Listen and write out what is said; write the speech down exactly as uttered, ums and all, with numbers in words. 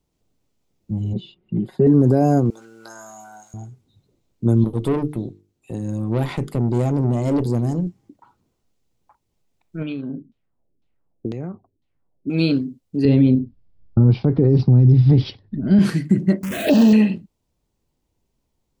ماشي. الفيلم ده من آه، من بطولته آه، واحد كان بيعمل مقالب زمان. مين؟ ايه؟ مين زي مين؟ انا مش فاكر اسمه، هي دي الفكرة.